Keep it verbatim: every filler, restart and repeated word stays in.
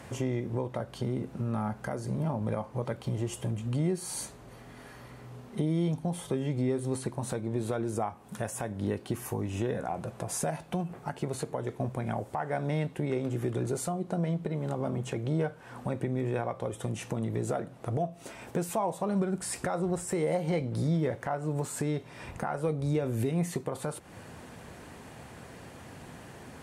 De voltar aqui na casinha, ou melhor, voltar aqui em gestão de guias. E em consulta de guias você consegue visualizar essa guia que foi gerada, tá certo? Aqui você pode acompanhar o pagamento e a individualização e também imprimir novamente a guia ou imprimir os relatórios estão disponíveis ali, tá bom? Pessoal, só lembrando que se caso você erre a guia, caso você, caso a guia vence o processo